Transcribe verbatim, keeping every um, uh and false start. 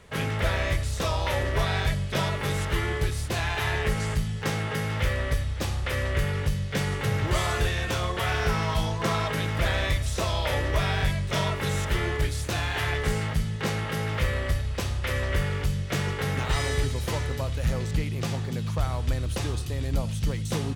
Crowd, man, I'm still standing up straight. So we